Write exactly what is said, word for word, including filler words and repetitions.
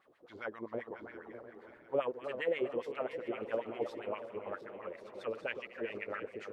Is that going to make it bigger? Well, today those stocks are being held mostly off the marketplace, so it's actually creating an artificial